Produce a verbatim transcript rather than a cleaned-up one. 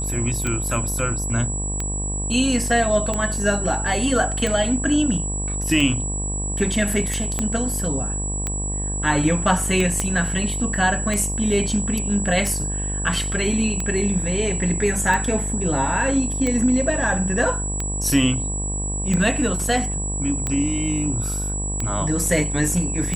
serviço self-service, né? Isso, é o automatizado lá. Aí, lá, porque lá imprime. Sim. Que eu tinha feito check-in pelo celular. Aí eu passei assim na frente do cara com esse bilhete impresso. Acho pra ele, pra ele ver, pra ele pensar que eu fui lá e que eles me liberaram, entendeu? Sim. E não é que deu certo? Meu Deus. Não. Deu certo, mas assim, eu fiz